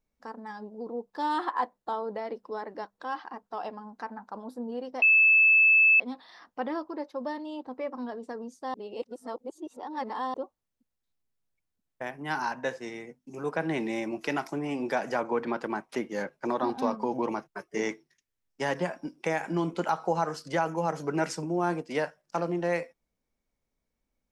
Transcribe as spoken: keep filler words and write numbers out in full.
Karena guru kah? Atau dari keluarga kah? Atau emang karena kamu sendiri kayaknya, "Padahal aku udah coba nih, tapi emang nggak bisa-bisa." Bisa-bisa nggak ada tuh? Kayaknya ada sih. Dulu kan ini, mungkin aku nih nggak jago di matematik ya. Kan orang tua aku guru matematik. Ya dia kayak nuntut aku harus jago, harus benar semua gitu ya. Kalau nilai